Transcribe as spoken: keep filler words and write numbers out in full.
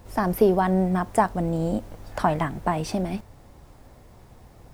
สามสี่วันนับจากวันนี้ถอยหลังไปใช่ไหม